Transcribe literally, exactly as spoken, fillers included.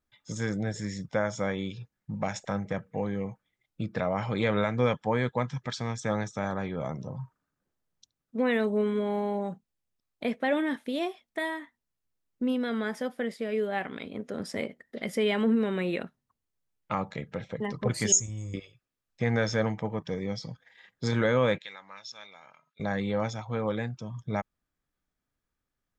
Entonces necesitas ahí bastante apoyo y trabajo. Y hablando de apoyo, ¿cuántas personas te van a estar ayudando? Bueno, como es para una fiesta, mi mamá se ofreció a ayudarme, entonces eh, seríamos mi mamá y yo. Ah, ok, La perfecto, porque cocina. sí tiende a ser un poco tedioso. Entonces luego de que la masa la, la llevas a fuego lento, la